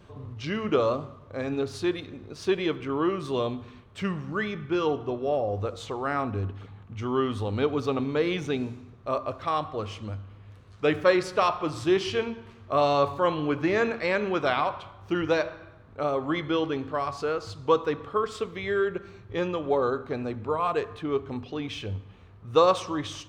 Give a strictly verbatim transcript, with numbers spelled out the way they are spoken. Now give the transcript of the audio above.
Judah and the city, city of Jerusalem to rebuild the wall that surrounded Jerusalem. It was an amazing uh, accomplishment. They faced opposition uh, from within and without through that uh, rebuilding process, but they persevered in the work and they brought it to a completion, thus restoring